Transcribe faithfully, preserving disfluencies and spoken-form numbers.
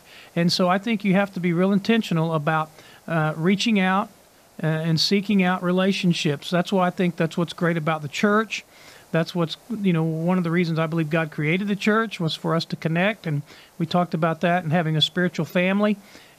And so I think you have to be real intentional about uh, reaching out uh, and seeking out relationships. That's why I think that's what's great about the church. That's what's, you know, one of the reasons I believe God created the church was for us to connect. And we talked about that and having a spiritual family.